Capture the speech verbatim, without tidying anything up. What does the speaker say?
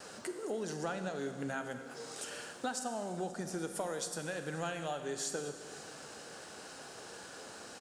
all this rain that we've been having. Last time I was walking through the forest and it had been raining like this, there was a